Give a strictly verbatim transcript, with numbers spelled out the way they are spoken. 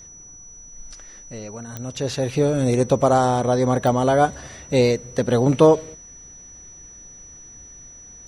Eh, buenas noches, Sergio, en directo para Radio Marca Málaga. Eh, te pregunto,